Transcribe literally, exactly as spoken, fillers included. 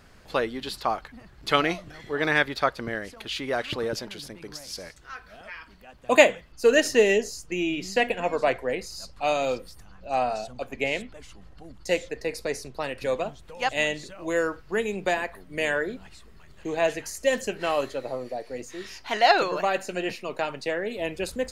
play. You just talk. Tony, we're going to have you talk to Mary because she actually has interesting things to say. Okay, so this is the second hover bike race of uh, of the game take, that takes place in Planet Joba. Yep. And we're bringing back Mary, who has extensive knowledge of the hover bike races. Hello. To provide some additional commentary and just mix